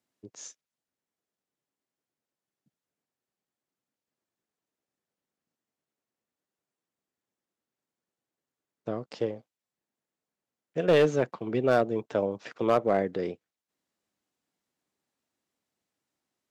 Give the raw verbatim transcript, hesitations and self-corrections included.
Puts. Tá ok. Beleza, combinado então. Fico no aguardo aí.